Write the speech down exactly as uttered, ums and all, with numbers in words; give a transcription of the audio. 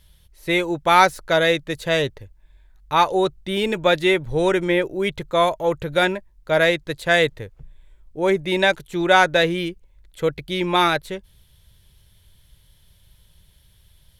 से उपास करैत छथि आ ओ तीन बजे भोरमे उठि कऽ औठगन करैत छथि, ओहि दिनक चूड़ा दही, छोटकी माछ